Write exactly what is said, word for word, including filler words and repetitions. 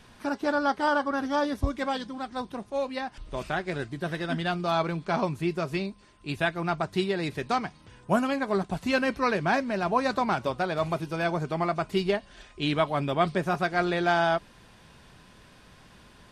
Que la quieran la cara con el gallo, soy que vaya, tengo una claustrofobia. Total, que el Tita se queda mirando, abre un cajoncito así y saca una pastilla y le dice, tome. Bueno, venga, con las pastillas no hay problema, ¿eh? Me la voy a tomar. Total, le da un vasito de agua, se toma la pastilla y va cuando va a empezar a sacarle la...